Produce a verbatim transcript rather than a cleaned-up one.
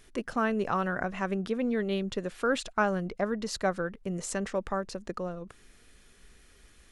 decline the honor of having given your name to the first island ever discovered in the central parts of the globe.